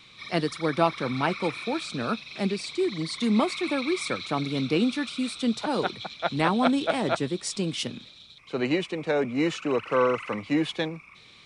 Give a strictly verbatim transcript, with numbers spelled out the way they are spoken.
And it's where Doctor Michael Forstner and his students do most of their research on the endangered Houston toad, now on the edge of extinction. So the Houston toad used to occur from Houston